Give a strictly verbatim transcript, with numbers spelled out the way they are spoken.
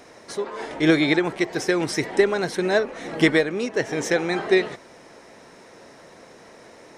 Y lo que queremos es que este sea un sistema nacional que permita esencialmente